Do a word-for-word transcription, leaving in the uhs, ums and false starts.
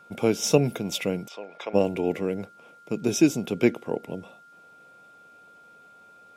impose some constraints on command ordering, but this isn't a big problem.